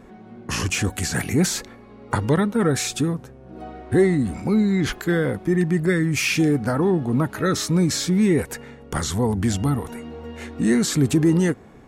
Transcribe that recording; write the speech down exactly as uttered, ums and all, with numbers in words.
Жучок и залез, а борода растет. «Эй, мышка, перебегающая дорогу на красный свет!» — позвал Безбородый. «Если тебе не